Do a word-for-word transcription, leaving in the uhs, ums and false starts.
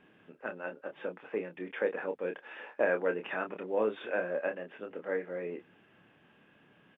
and, and, and sympathy, and do try to help out uh, where they can. But it was uh, an incident, a very, very